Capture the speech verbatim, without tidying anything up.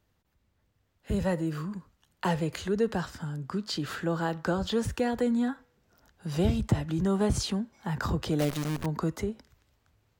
Évadez-vous avec l'eau de parfum Gucci Flora Gorgeous Gardenia. Véritable innovation à croquer la vie du bon côté.